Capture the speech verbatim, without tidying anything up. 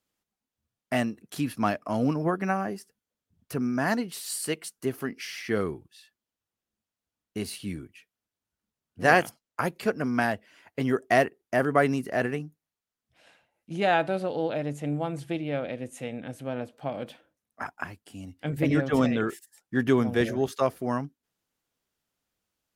and keeps my own organized, to manage six different shows is huge. That's yeah. I couldn't imagine. And you're ed- everybody needs editing. Yeah, those are all editing. One's video editing as well as pod. I, I can't. And, and you're doing the you're doing oh, visual yeah. stuff for them.